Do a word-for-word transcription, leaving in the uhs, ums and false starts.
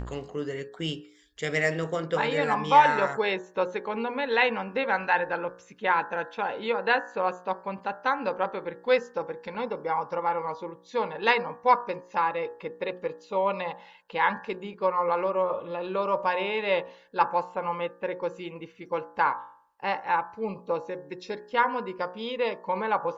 concludere qui, cioè mi rendo conto Ma che io della non voglio mia... questo, secondo me lei non deve andare dallo psichiatra, cioè io adesso la sto contattando proprio per questo, perché noi dobbiamo trovare una soluzione. Lei non può pensare che tre persone che anche dicono la loro, la- il loro parere la possano mettere così in difficoltà. Eh, appunto, se cerchiamo di capire come la possiamo